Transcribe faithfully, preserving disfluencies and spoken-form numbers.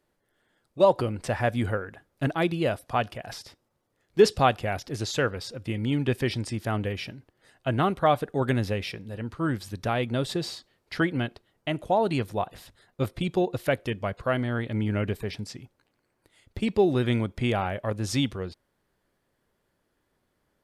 Welcome to Have You Heard, an I D F podcast. This podcast is a service of the Immune Deficiency Foundation, a nonprofit organization that improves the diagnosis, treatment, and quality of life of people affected by primary immunodeficiency. People living with P I are the zebras